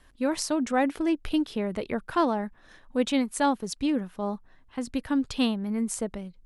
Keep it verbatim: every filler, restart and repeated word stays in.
You're so dreadfully pink here that your color, which in itself is beautiful, has become tame and insipid.